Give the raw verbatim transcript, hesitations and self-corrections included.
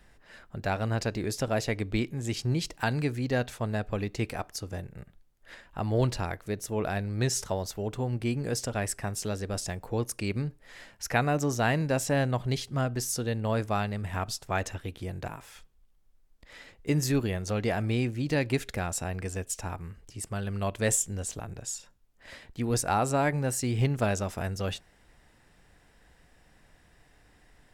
Und darin hat er die Österreicher gebeten, sich nicht angewidert von der Politik abzuwenden. Am Montag wird es wohl ein Misstrauensvotum gegen Österreichs Kanzler Sebastian Kurz geben. Es kann also sein, dass er noch nicht mal bis zu den Neuwahlen im Herbst weiter regieren darf. In Syrien soll die Armee wieder Giftgas eingesetzt haben, diesmal im Nordwesten des Landes. Die U S A sagen, dass sie Hinweise auf einen solchen